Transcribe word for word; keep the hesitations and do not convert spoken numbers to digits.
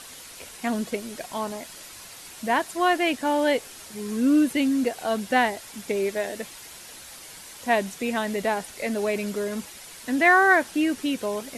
counting on it. That's why they call it losing a bet, David. Ted's behind the desk in the waiting room, and there are a few people